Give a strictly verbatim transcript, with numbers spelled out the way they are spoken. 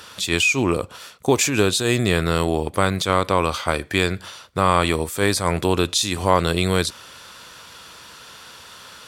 结束了。过去的这一年呢，我搬家到了海边，那有非常多的计划呢，因为